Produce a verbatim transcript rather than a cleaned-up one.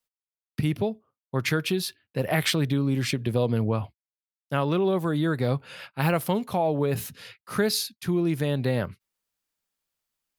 people or churches that actually do leadership development well. Now, a little over a year ago, I had a phone call with Chris Tooley Van Dam.